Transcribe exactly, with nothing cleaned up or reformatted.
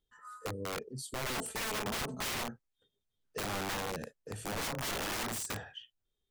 اسمه في مظهر في مظهر السحر.